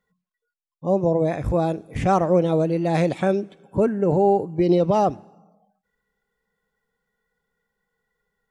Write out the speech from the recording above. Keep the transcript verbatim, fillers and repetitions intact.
انظروا يا إخوان، شرعنا ولله الحمد كله بنظام.